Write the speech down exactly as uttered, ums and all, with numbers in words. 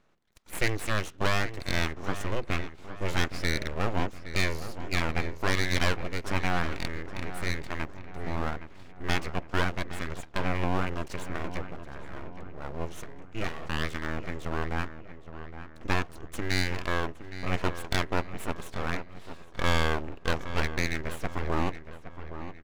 Sing First Black and Listen Open was actually a werewolf, is, you know, them fighting it out with each other and, and, and seeing kind of more magical prophets and this other lore, and not just magic, which is werewolves and yeah, fires and other things around that. That, to me, uh, really helps amp up the story um, of like being in this different world.